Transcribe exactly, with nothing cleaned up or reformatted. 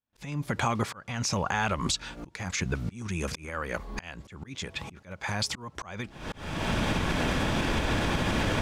Famed photographer Ansel Adams, who captured the beauty of the area. And to reach it, you've got to pass through a private...